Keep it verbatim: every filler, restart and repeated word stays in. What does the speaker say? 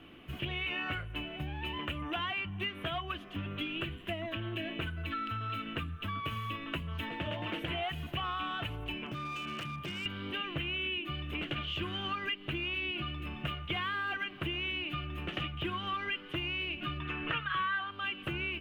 clear. The right is ours to defend. So steadfast, victory is a surety, guarantee, security from Almighty.